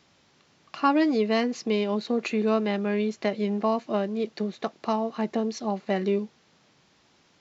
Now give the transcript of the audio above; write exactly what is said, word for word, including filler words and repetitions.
current events may also trigger memories that involve a need to stockpile items of value